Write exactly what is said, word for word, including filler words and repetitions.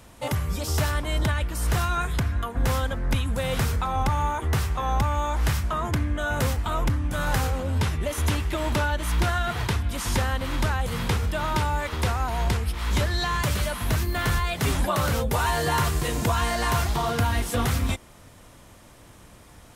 You're shining like a star. I wanna be where you are. Oh, oh no, oh no. Let's take over this club. You're shining bright in the dark, dark. You light up the night. You wanna wild out, then wild out. All eyes on you.